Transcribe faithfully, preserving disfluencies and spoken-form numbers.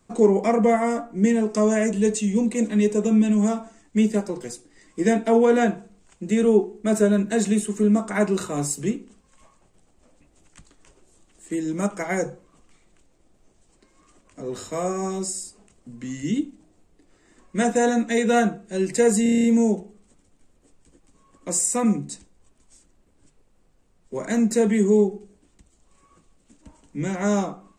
أذكر أربعة من القواعد التي يمكن أن يتضمنها ميثاق القسم. إذا أولا نديرو مثلا أجلس في المقعد الخاص بي، في المقعد الخاص بي. مثلا أيضا التزم الصمت وأنتبه مع